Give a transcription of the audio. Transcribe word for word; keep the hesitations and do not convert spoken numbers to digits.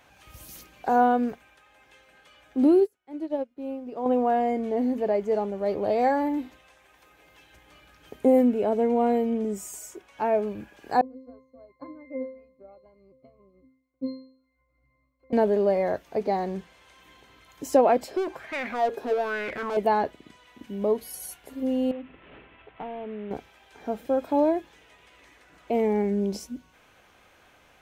Um, Luz ended up being the only one that I did on the right layer. And the other ones, I, I was just like, I'm not going to redraw them in another layer again. So I took her hair color and made that mostly um, her fur color. And